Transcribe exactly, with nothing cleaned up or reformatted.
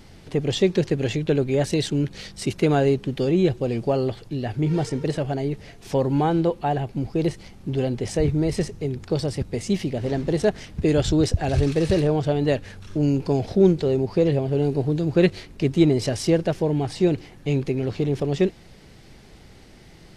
Este proyecto, este proyecto lo que hace es un sistema de tutorías por el cual los, las mismas empresas van a ir formando a las mujeres durante seis meses en cosas específicas de la empresa, pero a su vez a las empresas les vamos a vender un conjunto de mujeres, les vamos a vender un conjunto de mujeres que tienen ya cierta formación en tecnología de la información.